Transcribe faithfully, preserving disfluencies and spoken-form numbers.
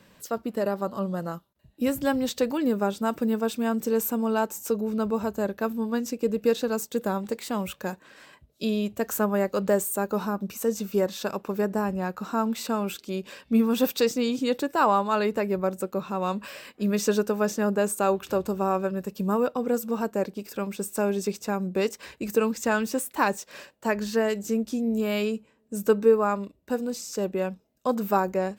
Petera Van Olmena. Jest dla mnie szczególnie ważna, ponieważ miałam tyle samo lat, co główna bohaterka w momencie, kiedy pierwszy raz czytałam tę książkę. I tak samo jak Odessa, kochałam pisać wiersze, opowiadania, kochałam książki, mimo że wcześniej ich nie czytałam, ale i tak je bardzo kochałam. I myślę, że to właśnie Odessa ukształtowała we mnie taki mały obraz bohaterki, którą przez całe życie chciałam być i którą chciałam się stać. Także dzięki niej zdobyłam pewność siebie, odwagę,